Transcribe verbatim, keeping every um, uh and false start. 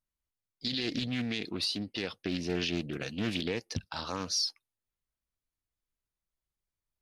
Il est inhumé au cimetière paysager de la Neuvillette à Reims.